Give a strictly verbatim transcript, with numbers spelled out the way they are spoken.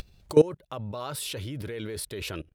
کوٹ عباس شہید railway station